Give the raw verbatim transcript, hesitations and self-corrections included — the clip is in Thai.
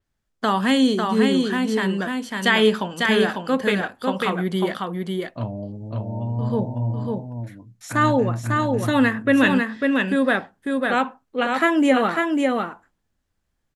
ต่อให้ต่อยืนให้อยู่ข้างยืนฉัอนยู่แบบข้างฉันใจแบบของใจเธออะของก็เธอเป็นแบบขก็องเป็นแบบของอยู่ดีอ่ะเขาอยู่ดีอ่ะอ๋โอ้อโอ้โหโอ้โหอ่าเศร้าอ่ะอ่าอ่าอ่าเศร้าอ่ะนะเป็นเหมือนเศร้านะเป็นเหมือนฟิลแบบฟิลแบบรับรักรักข้างเดียวอ่ะรักข้างเดียวอ่ะ